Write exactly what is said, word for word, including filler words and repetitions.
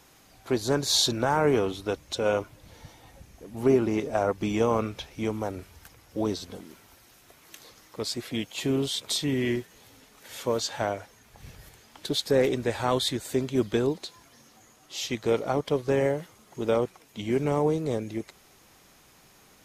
presents scenarios that uh, really are beyond human wisdom. Because if you choose to force her to stay in the house you think you built, she got out of there without you knowing, and you